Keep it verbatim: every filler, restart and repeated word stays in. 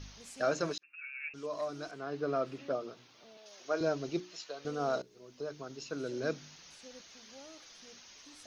يعني مثلا مش اللي هو اه لا انا عايز العب دي فعلا، ولا ما جبتش لان انا زي ما قلت لك ما عنديش الا اللاب.